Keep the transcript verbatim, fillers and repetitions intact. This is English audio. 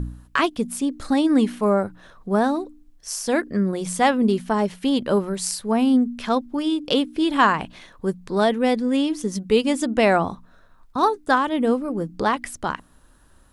I could see plainly for, well, certainly seventy-five feet over swaying kelpweed eight feet high, with blood-red leaves as big as a barrel, all dotted over with black spots.